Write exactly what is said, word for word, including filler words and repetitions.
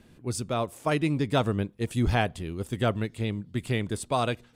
was about fighting the government if you had to, if the government came became despotic.